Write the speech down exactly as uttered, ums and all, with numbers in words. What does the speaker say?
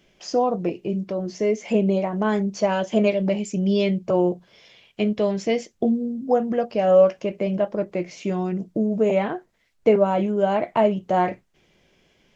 absorbe, entonces genera manchas, genera envejecimiento. Entonces, un buen bloqueador que tenga protección U V A te va a ayudar a evitar